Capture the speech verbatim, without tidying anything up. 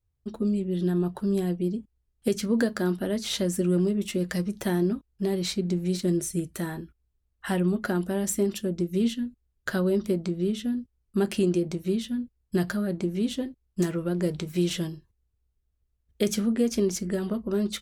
nkumi ibiri na makumi abiri, ekibuga Kampala kishazirwemu ebicweka bitaano narishi divisions itaano. Harimu Kampala Central Division, Kawempe Division, Makindye Division, Nakawa Division na Rubaga Division. Ekibuga eki nikigambwa kuba